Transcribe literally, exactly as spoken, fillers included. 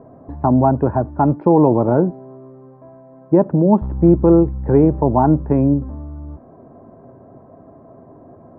someone to have control over us. Yet most people crave for one thing,